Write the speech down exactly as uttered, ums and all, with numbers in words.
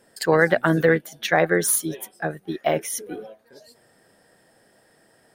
stored under the driver's seat of the X B.